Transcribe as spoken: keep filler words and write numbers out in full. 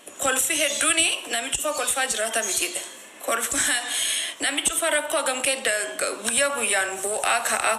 كل في هدوني نامي شوفا كل فاجرة تاميتيد كل ف نامي شوفا ركوا قام كده بويا بويان بو آكا